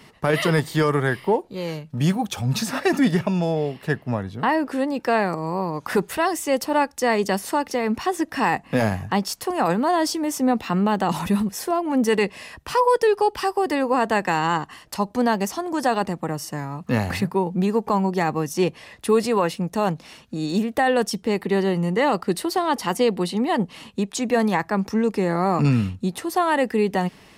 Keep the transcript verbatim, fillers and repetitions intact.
발전에 기여를 했고 예. 미국 정치사에도 이게 한몫했고 말이죠. 아유 그러니까요. 그 프랑스의 철학자이자 수학자인 파스칼. 예. 아니 치통이 얼마나 심했으면 밤마다 어려운 수학 문제를 파고들고 파고들고 하다가 적분하게 선구자가 돼버렸어요. 예. 그리고 미국 건국의 아버지 조지 워싱턴 이 일 달러 지폐에 그려져 있는데요. 그 초상화 자세히 보시면 입 주변이 약간 불룩해요. 음. 이 초상화를 그리던